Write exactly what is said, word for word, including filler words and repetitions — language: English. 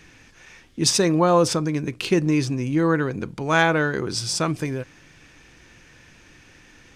You're saying, well, it's something in the kidneys, in the urine, or in the bladder. It was something that...